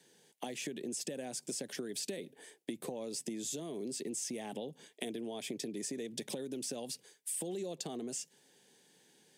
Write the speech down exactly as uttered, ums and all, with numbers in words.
I should instead ask the Secretary of State, because these zones in Seattle and in Washington, D C, they've declared themselves fully autonomous